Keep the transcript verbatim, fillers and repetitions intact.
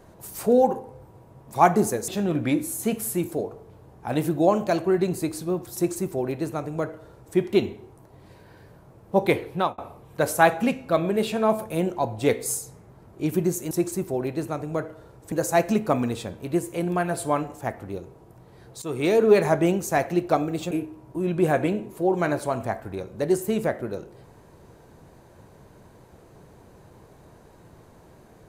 four vertices will be six C four, and if you go on calculating six C four, it is nothing but fifteen. Okay, now the cyclic combination of n objects, if it is in six C four, it is nothing but the cyclic combination, it is n minus one factorial. So here we are having cyclic combination, we will be having four minus one factorial, that is three factorial.